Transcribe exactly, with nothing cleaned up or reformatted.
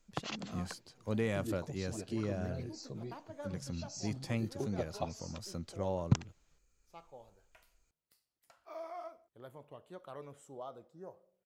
Just. Och det är för att E S G är liksom, det är tänkt att fungera som en form av central. Ela levantou aqui, ó, carona suada aqui, ó.